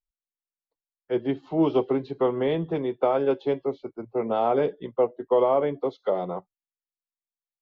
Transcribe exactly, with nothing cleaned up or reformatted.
È diffuso principalmente in Italia centro-settentrionale, in particolare in Toscana.